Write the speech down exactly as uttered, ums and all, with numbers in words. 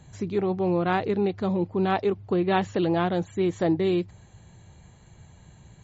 sigiro bongora irne ka hunkuna irkoiga silngaran se sande